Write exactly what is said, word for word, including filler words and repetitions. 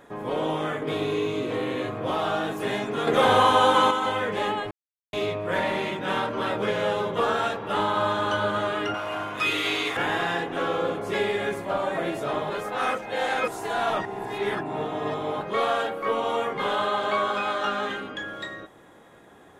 For me it was in the garden. He prayed not my will but thine. He had no tears for his own spouse, no self, fear more blood for mine.